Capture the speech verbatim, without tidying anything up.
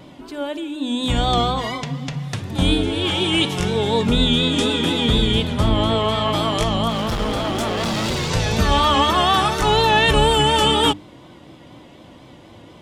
这里有一处蜜塘，大海路。